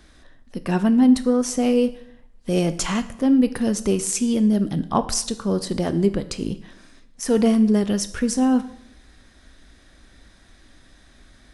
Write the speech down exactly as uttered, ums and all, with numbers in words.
The government will say they attack them because they see in them an obstacle to their liberty. So then let us preserve